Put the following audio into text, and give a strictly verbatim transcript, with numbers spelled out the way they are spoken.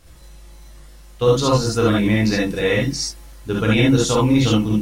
Tots els esdeveniments entre ells depenien de somnis on